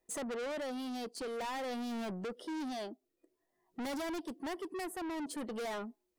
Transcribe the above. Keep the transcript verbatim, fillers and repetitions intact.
सब रो रहे हैं, चिल्ला रहे हैं, दुखी हैं। न जाने कितना कितना सामान छूट गया।